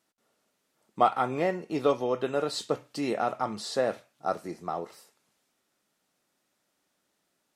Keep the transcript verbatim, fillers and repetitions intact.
Mae angen iddo fod yn yr ysbyty ar amser ar ddydd Mawrth.